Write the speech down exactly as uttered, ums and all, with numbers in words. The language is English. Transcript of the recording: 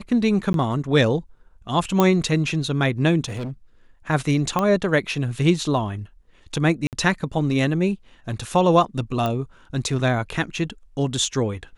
second in command will, after my intentions are made known to him, have the entire direction of his line to make the attack upon the enemy and to follow up the blow until they are captured or destroyed.